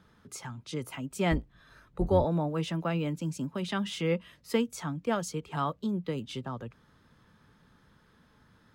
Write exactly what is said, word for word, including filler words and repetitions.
强制裁减。不过，欧盟卫生官员进行会商时，虽强调协调应对之道的